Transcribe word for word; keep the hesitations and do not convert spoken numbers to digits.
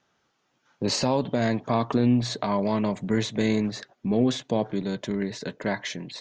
The South Bank Parklands are one of Brisbane's most popular tourist attractions.